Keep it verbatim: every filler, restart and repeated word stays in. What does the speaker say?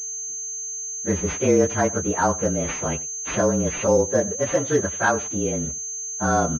There's the stereotype of the alchemist, like, selling his soul, the, essentially the Faustian um,